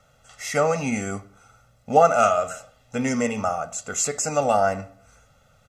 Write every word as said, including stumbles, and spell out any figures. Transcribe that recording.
showing you one of the new mini mods. There's six in the line.